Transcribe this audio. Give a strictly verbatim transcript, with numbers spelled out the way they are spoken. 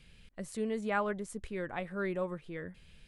As soon as Yowler disappeared, I hurried over here.